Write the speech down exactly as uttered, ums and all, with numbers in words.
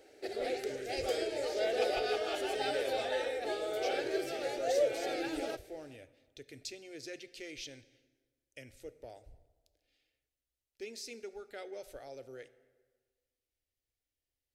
California to continue his education and football. Things seemed to work out well for Oliver at